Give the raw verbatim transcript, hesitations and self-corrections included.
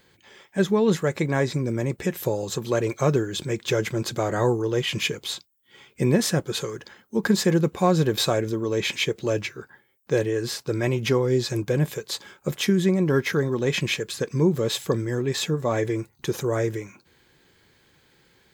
as well as recognizing the many pitfalls of letting others make judgments about our relationships. In this episode, we'll consider the positive side of the relationship ledger, that is, the many joys and benefits of choosing and nurturing relationships that move us from merely surviving to thriving.